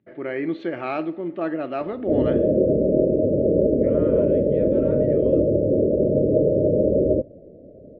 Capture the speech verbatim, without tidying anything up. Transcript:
Por aí no Cerrado, quando tá agradável, é bom, né? Cara, aqui é maravilhoso.